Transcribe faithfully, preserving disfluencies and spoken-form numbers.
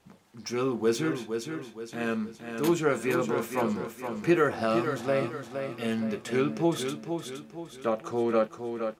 Drill Wizard, Wizard, um, those are available from, from Peter Helmsley in the toolpost dot co dot co dot